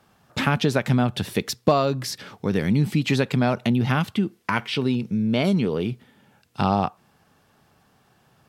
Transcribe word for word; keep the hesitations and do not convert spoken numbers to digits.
patches that come out to fix bugs, or there are new features that come out, and you have to actually manually uh,